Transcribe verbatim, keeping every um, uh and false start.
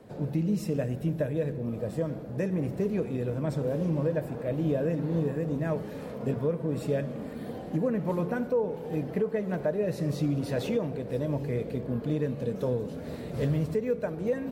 utilice las distintas vías de comunicación del Ministerio y de los demás organismos, de la Fiscalía, del M I D E S, del I N A U, del Poder Judicial. Y bueno, y por lo tanto, eh, creo que hay una tarea de sensibilización que tenemos que, que cumplir entre todos. El Ministerio también